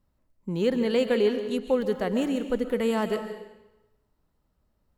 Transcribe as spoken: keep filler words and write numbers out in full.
நீர்நிலைகளில் இப்பொழுது தண்ணீர் இருப்பது கிடையாது.